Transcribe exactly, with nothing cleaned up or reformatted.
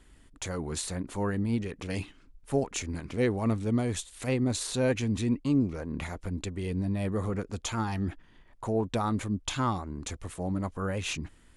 Joe was sent for immediately. Fortunately, one of the most famous surgeons in England happened to be in the neighbourhood at the time, called down from town to perform an operation.